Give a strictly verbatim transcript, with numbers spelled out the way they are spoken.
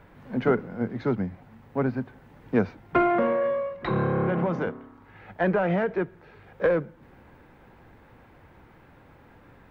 Entschuld, uh, excuse me. What is it? Yes. That was it. And I had a, a